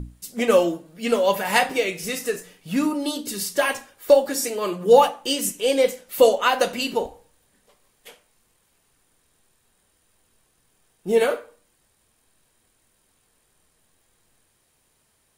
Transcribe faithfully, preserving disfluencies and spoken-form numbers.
you know, you know, of a happier existence, you need to start focusing on what is in it for other people. You know?